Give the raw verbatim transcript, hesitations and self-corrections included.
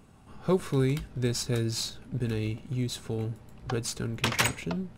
hopefully this has been a useful redstone contraption.